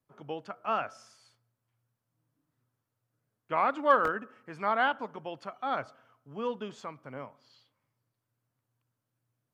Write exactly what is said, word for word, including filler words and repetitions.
applicable to us. God's word is not applicable to us. We'll do something else.